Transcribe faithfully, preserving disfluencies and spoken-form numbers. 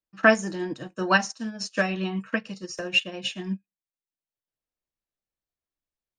President of the Western Australian Cricket Association.